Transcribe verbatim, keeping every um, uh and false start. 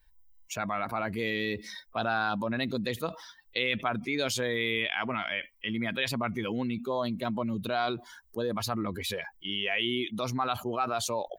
O sea, para, para que para poner en contexto, eh, partidos, eh, bueno, eh, eliminatorias a partido único, en campo neutral, puede pasar lo que sea. Y hay dos malas jugadas o